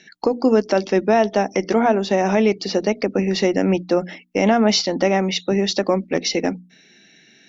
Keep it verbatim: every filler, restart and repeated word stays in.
Kokkuvõtvalt võib öelda, et roheluse ja hallituse tekkepõhjuseid on mitu ja enamasti on tegemist põhjuste kompleksiga.